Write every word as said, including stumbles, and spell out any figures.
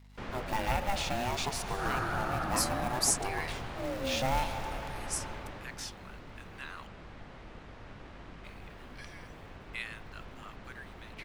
Excellent. And now, and uh, what are you majoring?